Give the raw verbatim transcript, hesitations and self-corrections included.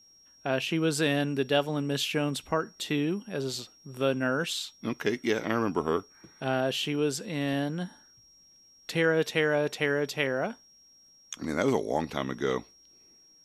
Uh, she was in The Devil and Miss Jones Part two as the nurse. Okay, yeah, I remember her. Uh, she was in Terra, Terra, Terra, Terra. I mean, that was a long time ago.